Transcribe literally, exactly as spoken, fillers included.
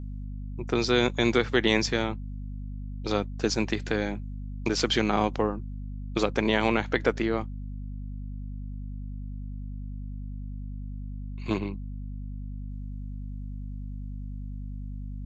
Entonces, en tu experiencia, o sea, ¿te sentiste decepcionado por, o sea, tenías una expectativa? Ujú.